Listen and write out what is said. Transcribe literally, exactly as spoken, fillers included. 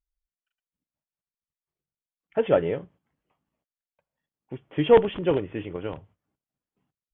한식 아니에요? 혹시 드셔보신 적은 있으신 거죠?